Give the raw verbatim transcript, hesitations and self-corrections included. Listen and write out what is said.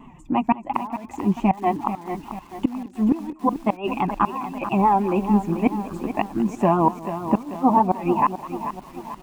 My friends Alex and Shannon are doing this really cool thing, and I am making some videos with them, so those will have already happened.